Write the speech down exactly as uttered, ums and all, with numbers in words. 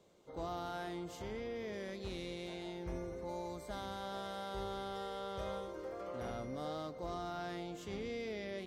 观世音菩萨，南无观世